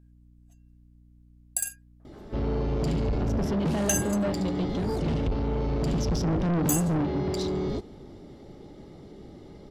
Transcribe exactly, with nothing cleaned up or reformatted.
Est-ce que ce n'est pas la demeure de Pékin? Est-ce que ce n'est pas mon rêve?